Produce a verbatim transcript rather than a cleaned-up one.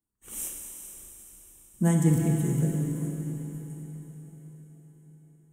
nineteen fifty-three.